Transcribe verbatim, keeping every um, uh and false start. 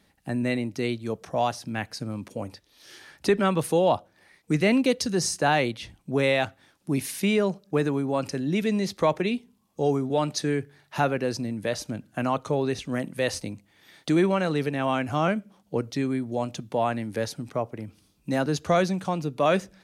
and then indeed your price maximum point. Tip number four, we then get to the stage where we feel whether we want to live in this property or we want to have it as an investment. And I call this rent vesting. Do we want to live in our own home or do we want to buy an investment property? Now, there's pros and cons of both,